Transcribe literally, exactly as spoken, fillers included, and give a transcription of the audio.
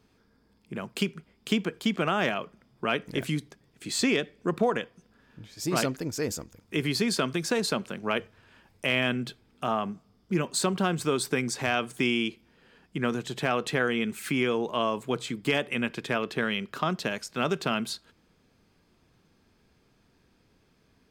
you know, keep keep it keep an eye out, right? Yeah. If you if you see it, report it. If you see right? something, say something. If you see something, say something, right? And um, you know, sometimes those things have the you know, the totalitarian feel of what you get in a totalitarian context. And other times,